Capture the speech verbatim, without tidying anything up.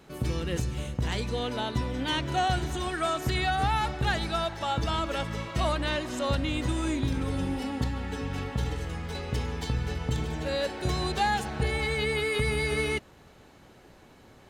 Flores, traigo la luna con su rocío, traigo palabras con el sonido y luz de tu destino.